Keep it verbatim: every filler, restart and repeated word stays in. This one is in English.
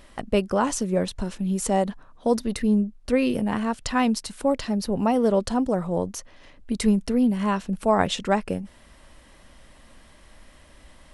That big glass of yours, Puffin, he said, holds between three and a half times to four times what my little tumbler holds. Between three and a half and four, I should reckon.